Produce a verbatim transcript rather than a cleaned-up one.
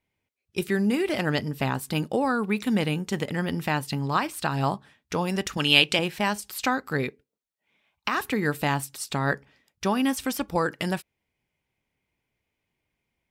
If you're new to intermittent fasting or recommitting to the intermittent fasting lifestyle, join the twenty-eight day Fast Start group. After your fast start, join us for support in the